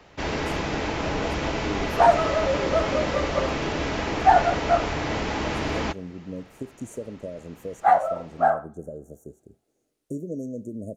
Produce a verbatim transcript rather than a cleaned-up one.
would make fifty-seven thousand first-class fans an average of over fifty. Even when England didn't have